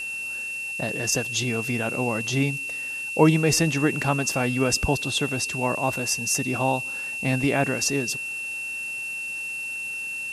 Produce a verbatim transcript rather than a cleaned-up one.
at s f gov dot org. Or you may send your written comments via U S Postal Service to our office in City Hall, and the address is